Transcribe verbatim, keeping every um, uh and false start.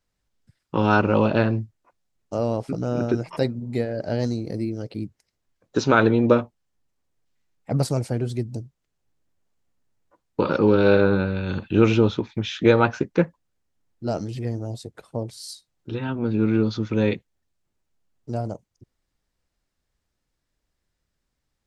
هو على الروقان. اه، فانا بت- محتاج اغاني قديمة اكيد. بتسمع لمين بقى؟ بحب اسمع لفيروز جدا. وجورج وسوف مش جاي معاك سكة؟ لا، مش جاي معايا سكة خالص. ليه يا عم؟ جورج وسوف رايق. لا لا.